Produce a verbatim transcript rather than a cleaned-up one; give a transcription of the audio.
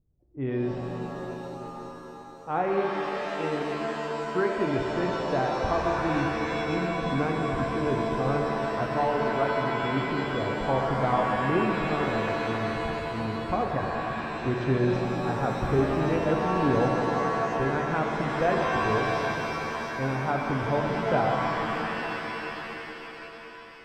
is I am strict in the sense that probably eighty to ninety percent of the time I follow the recommendations that I talked about many times in this podcast, which is I have protein at every meal, then I have some vegetables, and I have some healthy fats.